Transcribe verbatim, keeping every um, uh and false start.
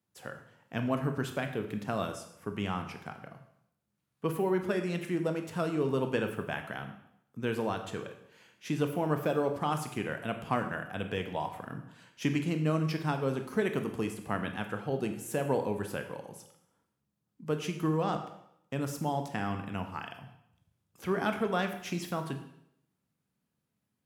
her and what her perspective can tell us for beyond Chicago. Before we play the interview, let me tell you a little bit of her background. There's a lot to it. She's a former federal prosecutor and a partner at a big law firm. She became known in Chicago as a critic of the police department after holding several oversight roles. But she grew up in a small town in Ohio. Throughout her life, she's felt a